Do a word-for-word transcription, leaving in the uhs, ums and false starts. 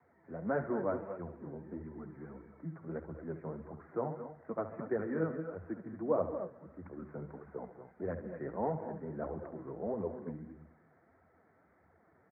la majoration que vont payer au titre de la cotisation un pour cent sera supérieure à ce qu'ils doivent au titre de cinq pour cent. Et la différence, eh bien, ils la retrouveront lorsqu'ils